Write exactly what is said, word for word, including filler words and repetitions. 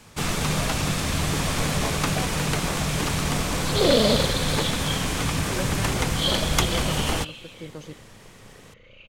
Nostettiin tosi